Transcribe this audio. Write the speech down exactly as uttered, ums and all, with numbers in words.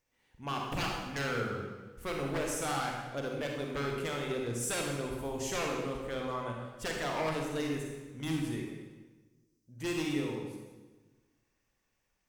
My partner from the west side of the Mecklenburg County of the seven oh four, Charlotte, North Carolina. Check out all his latest music, videos,